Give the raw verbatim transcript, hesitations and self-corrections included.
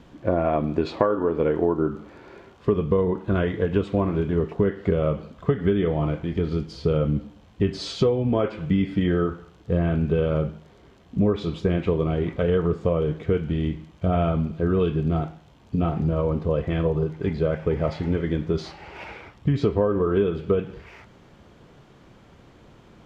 um, this hardware that I ordered for the boat, and I, I just wanted to do a quick uh, quick video on it because it's um, it's so much beefier and uh, more substantial than I, I ever thought it could be. Um, I really did not not know until I handled it exactly how significant this piece of hardware is. But